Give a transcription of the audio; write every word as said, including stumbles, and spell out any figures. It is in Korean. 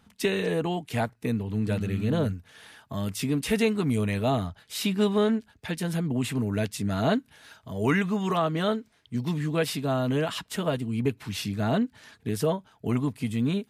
국제로 계약된 노동자들에게는 음. 어, 지금 최저임금위원회가 시급은 팔천삼백오십 원 올랐지만 어, 월급으로 하면 유급 휴가 시간을 합쳐가지고 이백구 시간 그래서 월급 기준이